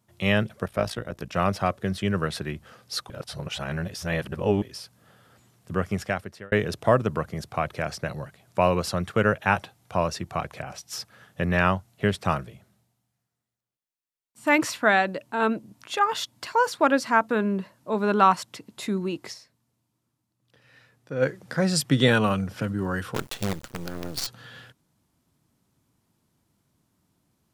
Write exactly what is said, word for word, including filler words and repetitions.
and a professor at the Johns Hopkins University School of Science. The Brookings Cafeteria is part of the Brookings Podcast Network. Follow us on Twitter at Policy Podcasts. And now, here's Tanvi. Thanks, Fred. Um, Josh, tell us what has happened over the last two weeks. The crisis began on February fourteenth when there was